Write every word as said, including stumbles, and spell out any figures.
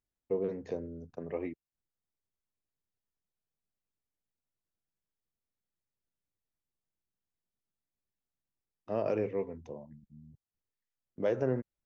روبن كان كان رهيب. اه اريل روبن طبعا. بعيدا